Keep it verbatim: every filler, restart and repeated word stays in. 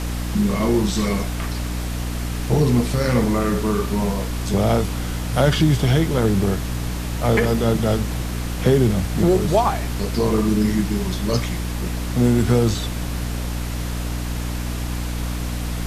You know, I was uh, I wasn't a fan of Larry Bird growing up. Well, I, I actually used to hate Larry Bird. I, I, I, I hated him. Well, why? I thought everything he did was lucky. I mean, because